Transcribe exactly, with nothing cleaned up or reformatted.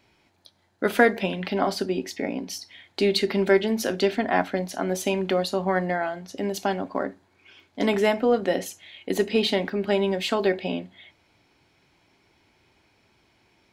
Referred pain can also be experienced due to convergence of different afferents on the same dorsal horn neurons in the spinal cord. An example of this is a patient complaining of shoulder pain